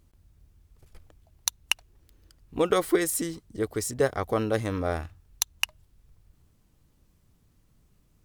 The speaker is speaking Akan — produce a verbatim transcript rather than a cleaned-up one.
Mo dɔfo esi yɛ Kwesi da Akɔndɔ Hemaa.